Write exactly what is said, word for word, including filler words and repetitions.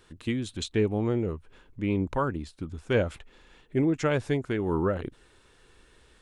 accused the stablemen of being parties to the theft, in which I think they were right.